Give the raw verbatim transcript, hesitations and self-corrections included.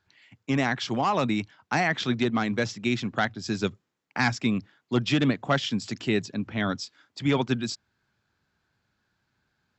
In actuality, I actually did my investigation practices of asking legitimate questions to kids and parents to be able to dis-